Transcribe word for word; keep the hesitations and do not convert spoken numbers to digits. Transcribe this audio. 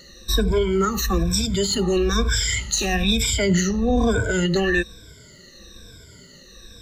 Seconde main, enfin dit de seconde main, qui arrivent chaque jour euh, dans le